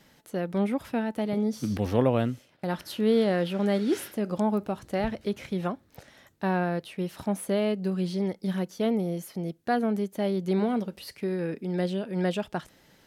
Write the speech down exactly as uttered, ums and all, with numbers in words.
Bonjour Ferhat Alani. Bonjour Lorraine. Alors tu es journaliste, grand reporter, écrivain. Euh, tu es français d'origine irakienne et ce n'est pas un détail des moindres puisque une majeure, une majeure partie